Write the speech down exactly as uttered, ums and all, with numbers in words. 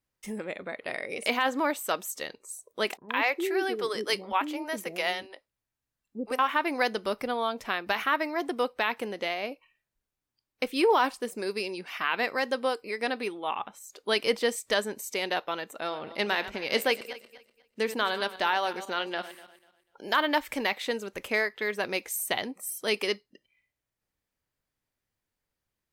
to the Vampire Diaries. It has more substance. Like, I, I truly believe, like, watching this again, without having read the book in a long time, but having read the book back in the day, if you watch this movie and you haven't read the book, you're gonna be lost. Like, it just doesn't stand up on its own, in my opinion. It's like, there's not enough dialogue, there's not enough, not enough connections with the characters that make sense. Like, it...